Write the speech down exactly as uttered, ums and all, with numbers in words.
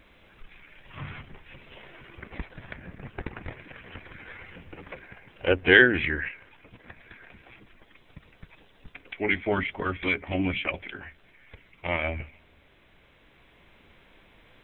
That there's your twenty-four square foot homeless shelter. Uh,